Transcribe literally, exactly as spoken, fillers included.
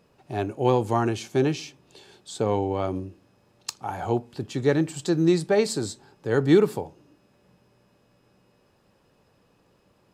and oil varnish finish. So um, I hope that you get interested in these bases. They're beautiful.